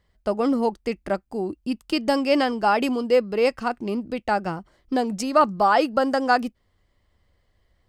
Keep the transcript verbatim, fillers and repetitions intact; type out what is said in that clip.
ತಗೊಂಡ್ ಹೋಗ್ತಿದ್ ಟ್ರಕ್ಕು ಇದ್ಕಿದ್ದಂಗೆ ನನ್ ಗಾಡಿ ಮುಂದೆ ಬ್ರೇಕ್ ಹಾಕ್ ನಿಂತ್ಬಿಟಾಗ ನಂಗ್ ಜೀವ ಬಾಯಿಗ್ ಬಂದಂಗಾಗಿತ್ತು.